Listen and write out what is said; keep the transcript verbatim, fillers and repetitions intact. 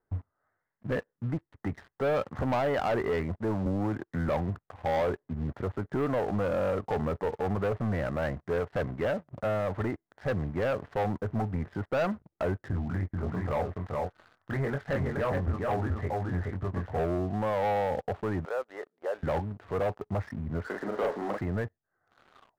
Det viktigste for meg er egentlig hvor langt har infrastrukturen kommet, og med det så mener jeg egentlig fem G, fordi fem G som et mobilsystem er utrolig sentralt. sentralt. Fordi hele fem G, alle de tekniske protokollene og, og så videre, de, de er lagd for at maskiner skal kunne prate med maskiner.